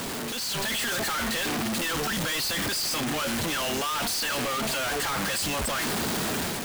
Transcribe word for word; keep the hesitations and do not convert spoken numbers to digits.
This is a picture of the cockpit. You know, pretty basic. This is what, you know, a lot of sailboat uh, cockpits look like.